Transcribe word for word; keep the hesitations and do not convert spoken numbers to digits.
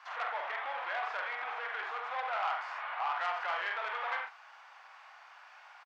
Para qualquer conversa entre os defensores do Audax. Arrascaeta, levantamento.